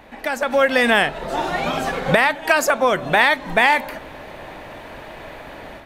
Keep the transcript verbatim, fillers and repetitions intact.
का सपोर्ट लेना है, बैक का सपोर्ट, बैक बैक